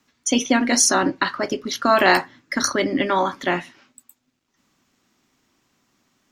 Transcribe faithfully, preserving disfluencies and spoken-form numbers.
Teithio'n gyson ac wedi pwyllgora, cychwyn yn ôl adref.